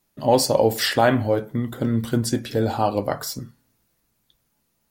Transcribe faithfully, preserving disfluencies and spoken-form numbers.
Außer auf Schleimhäuten können prinzipiell Haare wachsen.